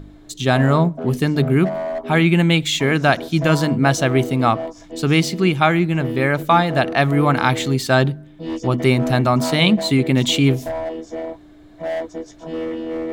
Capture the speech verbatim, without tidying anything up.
general within the group, how are you going to make sure that he doesn't mess everything up? So basically, how are you going to verify that everyone actually said what they intend on saying so you can achieve